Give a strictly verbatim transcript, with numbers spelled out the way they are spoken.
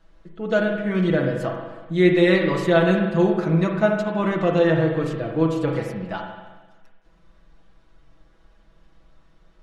또 다른 표현이라면서 이에 대해 러시아는 더욱 강력한 처벌을 받아야 할 것이라고 지적했습니다.